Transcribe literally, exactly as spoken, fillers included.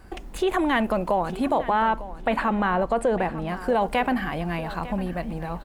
ที่ทำงานก่อนๆที่บอกว่าไปทำมาแล้วก็เจอแบบนี้คือเราแก้ปัญหายังไงอะคะพอมีแบบนี้แล้ว